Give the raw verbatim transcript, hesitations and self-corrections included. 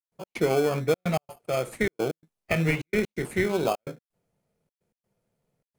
fuel and burn off uh, fuel and reduce your fuel load,